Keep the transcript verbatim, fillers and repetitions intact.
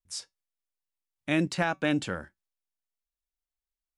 and tap Enter.